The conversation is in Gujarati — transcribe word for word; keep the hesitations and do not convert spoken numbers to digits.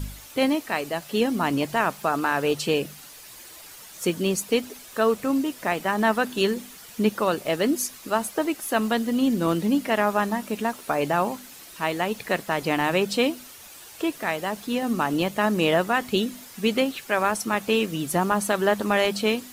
તેને કાયદાકીય માન્યતા આપવામાં આવે છે. સિડની સ્થિત કૌટુંબિક કાયદાના વકીલ નિકોલ એવન્સ વાસ્તવિક સંબંધની નોંધણી કરાવવાના કેટલાક ફાયદાઓ હાઇલાઇટ કરતા જણાવે છે કે કાયદાકીય માન્યતા મેળવવાથી વિદેશ પ્રવાસ માટે વિઝામાં સવલત મળે છે,